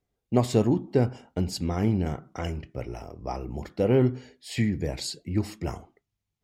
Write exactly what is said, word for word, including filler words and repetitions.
Nossa ruta ans maina aint per la Val Murtaröl sü vers Giuvplaun.